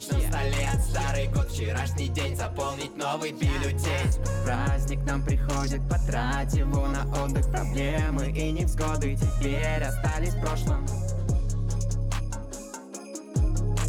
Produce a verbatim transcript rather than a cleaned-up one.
Сто лет, старый год, вчерашний день, заполнить новый бюллетень. Праздник нам приходит, потрать его на отдых. Проблемы и невзгоды теперь остались в прошлом.